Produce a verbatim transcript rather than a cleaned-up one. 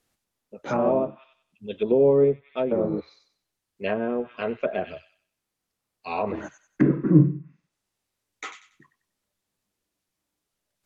the power, and the glory are yours, now and forever. Amen.